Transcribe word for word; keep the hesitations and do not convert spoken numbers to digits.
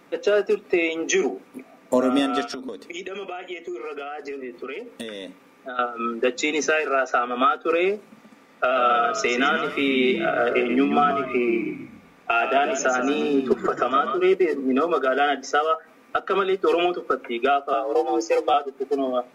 Dachaa turte hin jiru. Oromiyaan jechuu kooti. Miidhama baay'eetu irra gahaa jira ture. Dachiin isaa irraa saamamaa ture. Seenaan fi eenyummaan fi aadaan isaanii tuffatamaa ture. Magaalaan Addis Ababa akka malee Oromoo tuffatti gaafa Oromoon sirbaa tuttu kun